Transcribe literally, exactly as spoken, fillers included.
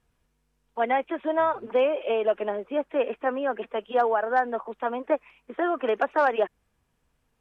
Bueno, esto es uno de eh, lo que nos decía este, este amigo que está aquí aguardando justamente, es algo que le pasa a varias